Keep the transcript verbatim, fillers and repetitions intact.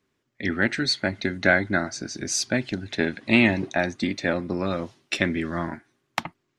A retrospective diagnosis is speculative and, as detailed below, can be wrong.